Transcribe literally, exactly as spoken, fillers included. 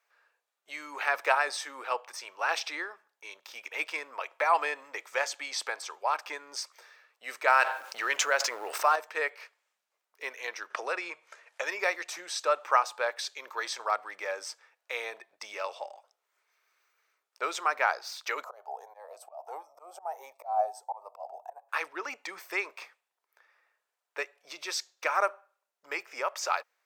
You have guys who helped the team last year in Keegan Aiken, Mike Bauman, Nick Vespi, Spencer Watkins. You've got your interesting Rule five pick in Andrew Paletti. And then you got your two stud prospects in Grayson Rodriguez and D L Hall. Those are my guys. Joey Crable in there as well. Those, those are my eight guys on the bubble. And I really do think that you just got to make the upside.